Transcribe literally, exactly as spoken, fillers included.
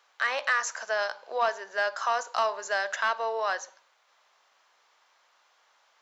I asked what the cause of the trouble was.